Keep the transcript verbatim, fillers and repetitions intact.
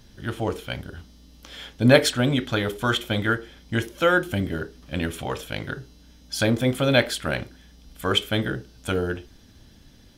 your fourth finger. The next string, you play your first finger, your third finger, and your fourth finger. Same thing for the next string. First finger, third,